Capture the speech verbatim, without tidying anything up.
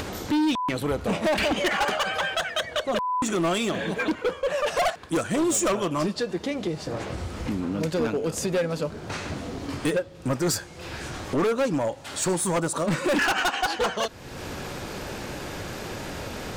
ピーやそれやったらしかないやん。いや編集あるからなんちょっとケンケンしてます、うん、もうちょっと落ち着いてやりましょう。え待ってください、俺が今少数派ですか